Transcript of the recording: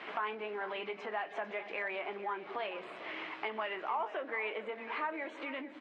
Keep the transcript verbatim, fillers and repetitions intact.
finding related to that subject area in one place. And what is also great is if you have your students